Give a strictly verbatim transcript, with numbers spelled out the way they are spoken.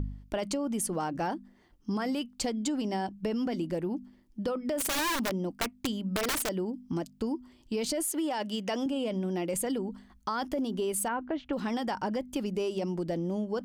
ಪ್ರಚೋದಿಸುವಾಗ, ಮಲಿಕ್ ಛಜ್ಜುವಿನ ಬೆಂಬಲಿಗರು ದೊಡ್ಡ ಸೈನ್ಯವನ್ನು ಕಟ್ಟಿ ಬೆಳೆಸಲು ಮತ್ತು ಯಶಸ್ವಿಯಾಗಿ ದಂಗೆಯನ್ನು ನಡೆಸಲು ಆತನಿಗೆ ಸಾಕಷ್ಟು ಹಣದ ಅಗತ್ಯವಿದೆ ಎಂಬುದನ್ನು